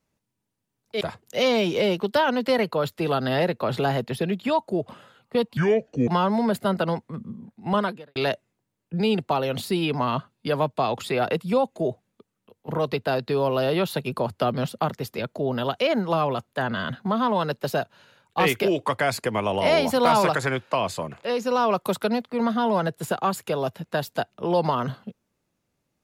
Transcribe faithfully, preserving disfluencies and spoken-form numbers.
Ei, ei, ei, kun tämä on nyt erikoistilanne ja erikoislähetys. Ja nyt joku, kyllä, joku. Mä oon mun mielestä antanut managerille niin paljon siimaa ja vapauksia, että joku roti täytyy olla ja jossakin kohtaa myös artistia kuunnella. En laula tänään. Mä haluan, että sä... Aske... Ei kuukka käskemällä laula. Ei se laula. Tässäkö se nyt taas on? Ei se laula, koska nyt kyllä mä haluan, että sä askellat tästä lomaan